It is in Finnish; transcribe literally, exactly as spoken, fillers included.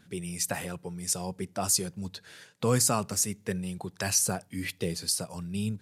niin sitä helpommin saa opit asioita, mutta toisaalta sitten niin kuin tässä yhteisössä on niin